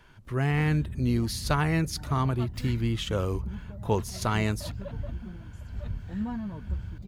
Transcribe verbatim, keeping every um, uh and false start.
brand new science comedy T V show called Science